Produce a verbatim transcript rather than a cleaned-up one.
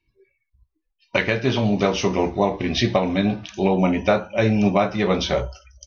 Aquest és el model sobre el qual principalment la humanitat ha innovat i avançat.